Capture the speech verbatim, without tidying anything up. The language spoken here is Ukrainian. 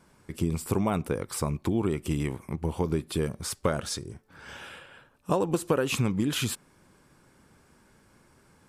такі інструменти, як сантур, який походить з Персії. Але, безперечно, більшість